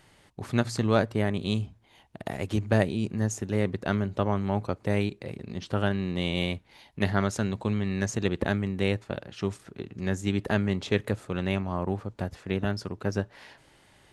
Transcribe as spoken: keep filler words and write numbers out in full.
وفي نفس الوقت يعني ايه، اجيب بقى ايه ناس اللي هي بتأمن طبعا الموقع بتاعي. نشتغل ان ان احنا مثلا نكون من الناس اللي بتأمن ديت، فاشوف الناس دي بتأمن شركة فلانية معروفة بتاعت فريلانسر وكذا.